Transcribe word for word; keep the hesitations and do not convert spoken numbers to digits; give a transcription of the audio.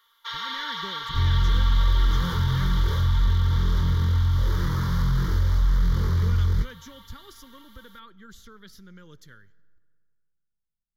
Primary goals. Good, I'm good. Joel, tell us a little bit about your service in the military.